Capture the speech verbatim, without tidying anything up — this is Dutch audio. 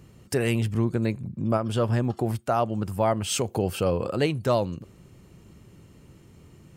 trainingsbroek en ik maak mezelf helemaal comfortabel met warme sokken of zo. Alleen dan.